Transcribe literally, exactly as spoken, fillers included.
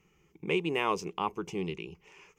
maybe now is an opportunity